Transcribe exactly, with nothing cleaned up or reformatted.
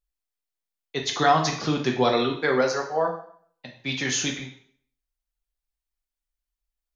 Its grounds include the Guadalupe Reservoir and features sweeping